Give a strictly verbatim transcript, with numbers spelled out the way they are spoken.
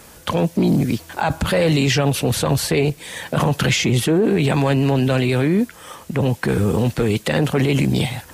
trente minuit. Après, les gens sont censés rentrer chez eux, il y a moins de monde dans les rues, donc euh, on peut éteindre les lumières.